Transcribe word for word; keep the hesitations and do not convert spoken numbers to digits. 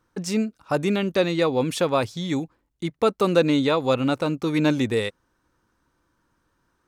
Collagen ಹದಿನೆಂಟನೆಯ ವಂಶವಾಹಿಯು ಇಪ್ಪತ್ತೊಂದನೇಯ ವರ್ಣತಂತುವಿನಲ್ಲಿದೆ.